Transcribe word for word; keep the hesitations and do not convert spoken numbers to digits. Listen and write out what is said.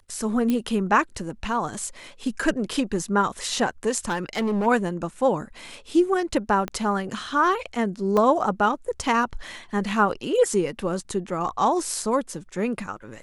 So when he came back to the palace, he couldn't keep his mouth shut this time any more than before. He went about telling high and low about the tap and how easy it was to draw all sorts of drink out of it.